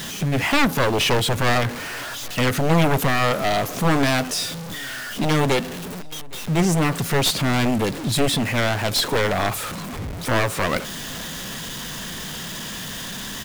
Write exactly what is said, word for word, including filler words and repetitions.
you have followed the show so far, and you're familiar with our uh, format, you know that this is not the first time that Zeus and Hera have squared off. Far from it.